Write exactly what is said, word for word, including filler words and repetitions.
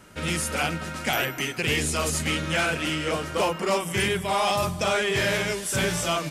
Ministran, kaj bi trezal svinjarijo, dobro veva, da je vse za